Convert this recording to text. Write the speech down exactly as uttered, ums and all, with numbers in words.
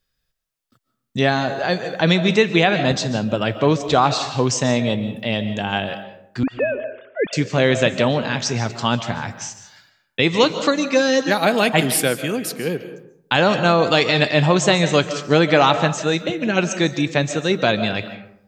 Yeah, I, I mean, we did. We haven't mentioned them, but like both Josh Ho-Sang and and uh, two players that don't actually have contracts, they've looked pretty good. Yeah, I like Gusev. He looks good. I don't know, like, and and Ho-Sang has looked really good offensively. Maybe not as good defensively, but I mean, like,